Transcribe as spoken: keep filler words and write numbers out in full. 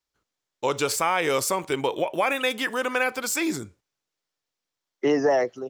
or Josiah or something. But wh- why didn't they get rid of him after the season? Exactly.